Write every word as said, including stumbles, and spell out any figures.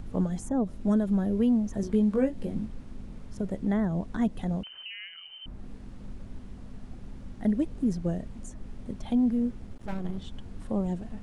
For myself, one of my wings has been broken, so that now I cannot. And with these words, the Tengu vanished forever.